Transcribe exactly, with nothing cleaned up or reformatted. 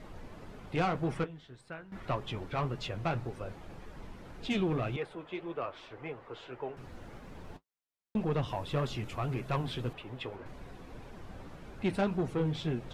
第二部分是三到九章的前半部分，记录了耶稣基督的使命和事工，天国的好消息传给当时的贫穷人。第三部分是